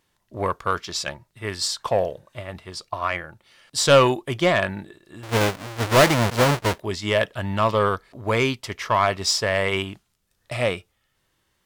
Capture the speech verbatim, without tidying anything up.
were purchasing his coal and his iron. So again, the, the writing of his own book was yet another way to try to say, hey,